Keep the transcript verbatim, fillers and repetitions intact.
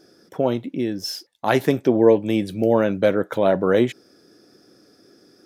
point is, I think the world needs more and better collaboration.